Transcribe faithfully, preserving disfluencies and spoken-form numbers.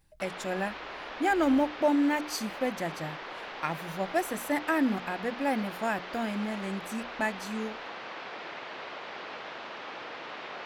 Etsɔ la, míanɔ mɔ kpɔm na tsi ƒe dzadza. Avuvɔ ƒe sesẽ anɔ abe blaene vɔ atɔ̃ ene le ŋdi kpa dziwo.